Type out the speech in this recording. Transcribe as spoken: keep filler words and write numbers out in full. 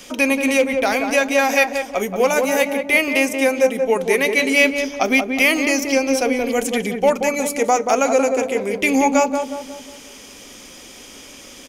देने के लिए अभी टाइम दिया गया है। अभी बोला गया है कि टेन डेज के अंदर रिपोर्ट देने के लिए। अभी टेन डेज के अंदर सभी यूनिवर्सिटी रिपोर्ट देंगे, उसके बाद अलग अलग करके मीटिंग होगा।